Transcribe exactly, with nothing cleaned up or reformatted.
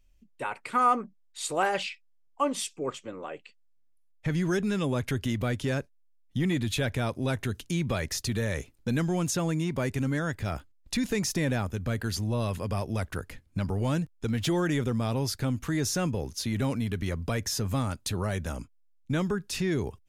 dot com slash unsportsmanlike. Have you ridden an electric e-bike yet? You need to check out Lectric E-Bikes today, the number one selling e-bike in America. Two things stand out that bikers love about Lectric. Number one, the majority of their models come pre-assembled, so you don't need to be a bike savant to ride them. Number two,